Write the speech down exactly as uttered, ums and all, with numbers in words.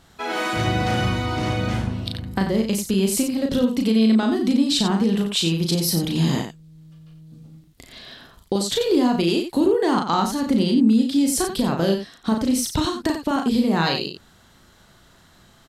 අද S B S Sinhala ප්‍රවෘත්තිගෙනන මම Dinesh ආදිල් රුක්ෂී Wijesuriya. ඔස්ට්‍රේලියාවේ corona ආසාදනයෙන් මියගිය සංඛ්‍යාව හතළිස් පහක් දක්වා ඉහළ යයි.